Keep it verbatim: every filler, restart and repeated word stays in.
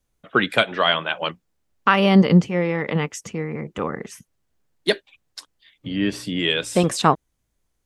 pretty cut and dry on that one. High-end interior and exterior doors. Yep. Yes, yes. Thanks, Charles.